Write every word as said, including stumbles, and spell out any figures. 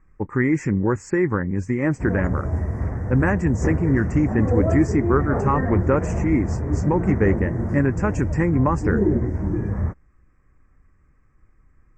A creation worth savoring is the Amsterdammer. Imagine sinking your teeth into a juicy burger topped with Dutch cheese, smoky bacon, and a touch of tangy mustard.